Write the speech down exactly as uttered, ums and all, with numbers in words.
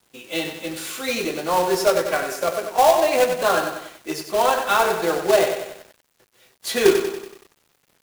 and, and freedom and all this other kind of stuff. And all they have done is gone out of their way to